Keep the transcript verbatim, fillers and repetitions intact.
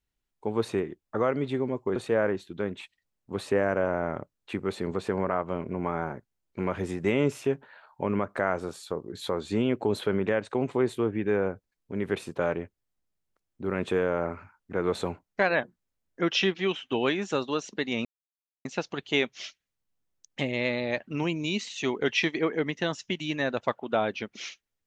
Com você. Agora me diga uma coisa, você era estudante? Você era, tipo assim, você morava numa, numa residência ou numa casa so- sozinho, com os familiares? Como foi a sua vida universitária durante a graduação? Cara, eu tive os dois, as duas experiências, porque é, no início eu tive, eu, eu me transferi, né, da faculdade.